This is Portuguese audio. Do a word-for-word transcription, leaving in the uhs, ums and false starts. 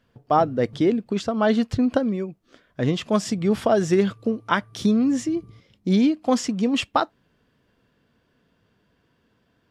daquele custa mais de trinta mil. A gente conseguiu fazer com A quinze e conseguimos patentear.